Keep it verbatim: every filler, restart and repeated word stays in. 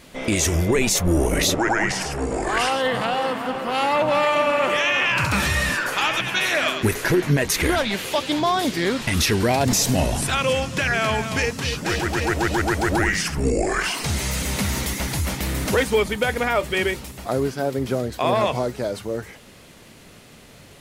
is Race Wars. Race Wars. I have the power! Yeah! How's it feel? With Kurt Metzger. You're out of your fucking mind, dude. And Sherrod Small. Settle down, bitch. Race Wars. Race Wars, we back in the house, baby. I was having John explain oh. how podcasts work.